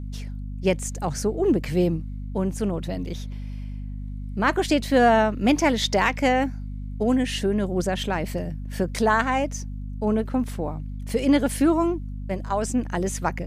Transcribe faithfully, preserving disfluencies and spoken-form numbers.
jetzt auch so unbequem und so notwendig. Marco steht für mentale Stärke ohne schöne rosa Schleife, für Klarheit ohne Komfort, für innere Führung, wenn außen alles wackelt.